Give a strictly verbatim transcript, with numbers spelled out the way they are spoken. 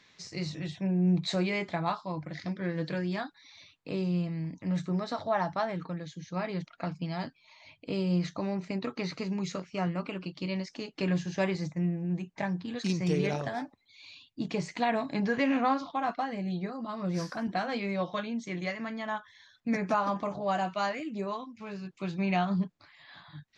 es, es- es un chollo de trabajo. Por ejemplo, el otro día eh, nos fuimos a jugar a pádel con los usuarios, porque al final eh, es como un centro que es que es muy social, ¿no? Que lo que quieren es que, que los usuarios estén di- tranquilos, que se diviertan Integrados. y que es claro. Entonces nos vamos a jugar a pádel y yo, vamos, yo encantada. Yo digo, jolín, si el día de mañana me pagan por jugar a pádel, yo, pues, pues mira.